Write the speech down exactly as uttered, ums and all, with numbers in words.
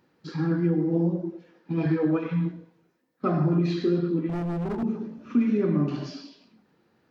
Have your will, have your way. Come, Holy Spirit, will you move freely among us?